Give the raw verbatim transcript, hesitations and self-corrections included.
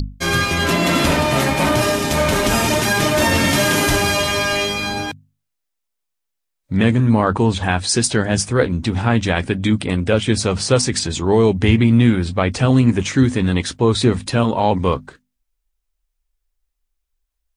Meghan Markle's half-sister has threatened to hijack the Duke and Duchess of Sussex's royal baby news by telling the truth in an explosive tell-all book.